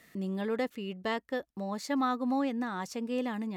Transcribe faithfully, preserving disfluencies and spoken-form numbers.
നിങ്ങളുടെ ഫീഡ്‌ബാക്ക് മോശമാകുമോ എന്ന ആശങ്കയിലാണ് ഞാൻ.